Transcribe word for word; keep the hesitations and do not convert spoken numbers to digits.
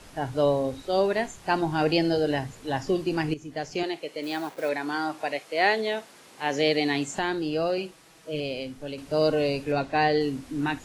estas dos obras. Estamos abriendo las, las últimas licitaciones que teníamos programadas para este año. Ayer en AISAM y hoy eh, el colector eh, cloacal Max